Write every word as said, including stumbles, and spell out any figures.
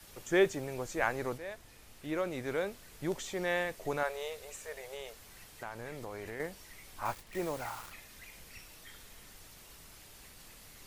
죄 짓는 것이 아니로되 이런 이들은 육신의 고난이 있으리니 나는 너희를 아끼노라.